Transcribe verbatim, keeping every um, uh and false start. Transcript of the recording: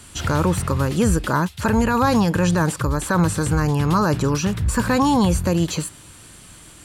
русского языка, формирование гражданского самосознания молодежи, сохранение исторического